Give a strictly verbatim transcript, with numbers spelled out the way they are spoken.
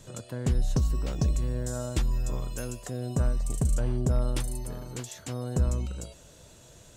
Batarya şaştı gönlü girer. O devletin dersin ki benden. Biz ışık yan